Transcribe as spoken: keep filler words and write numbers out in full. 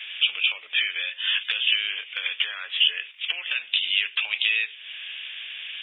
什么炒的特别，但是呃这样子，不然的同业。